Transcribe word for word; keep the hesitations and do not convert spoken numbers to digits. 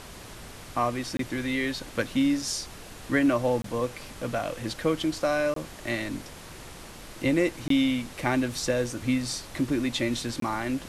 obviously, through the years, but he's written a whole book about his coaching style, and in it he kind of says that he's completely changed his mind